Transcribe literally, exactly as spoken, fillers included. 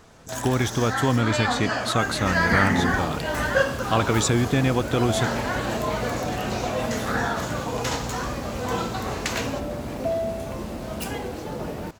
kohdistuvat Suomen lisäksi Saksaan ja Ranskaan. Alkavissa Y T-neuvotteluissa